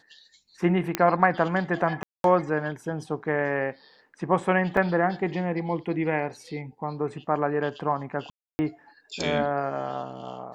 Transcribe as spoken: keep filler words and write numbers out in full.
significa ormai talmente tante cose, nel senso che si possono intendere anche generi molto diversi quando si parla di elettronica. Quindi, Sì. eh,